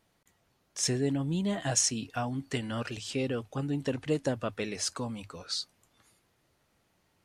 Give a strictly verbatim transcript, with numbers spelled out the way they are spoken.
Se denomina así a un tenor ligero cuando interpreta papeles cómicos.